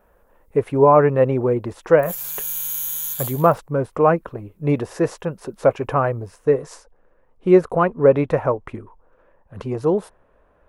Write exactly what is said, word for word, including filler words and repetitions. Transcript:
If you are in any way distressed, and you must most likely need assistance at such a time as this, he is quite ready to help you, and he is also